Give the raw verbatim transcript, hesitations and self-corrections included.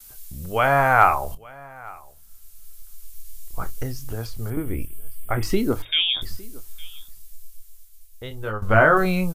Wow. Wow. What is this movie? I see the I see the and they're varying